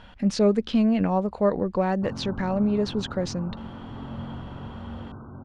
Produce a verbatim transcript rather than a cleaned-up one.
And so the king and all the court were glad that Sir Palomides was christened.